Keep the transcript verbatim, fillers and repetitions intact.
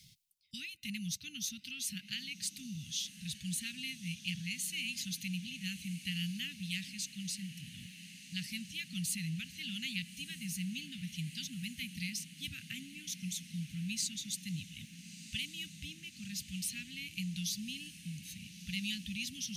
Hoy tenemos con nosotros a Alex Tumbosch, responsable de R S E y sostenibilidad en Taraná Viajes con Sentido. La agencia, con sede en Barcelona y activa desde mil novecientos noventa y tres, lleva años con su compromiso sostenible. Premio PYME Corresponsable en dos mil once. Premio al Turismo Sostenible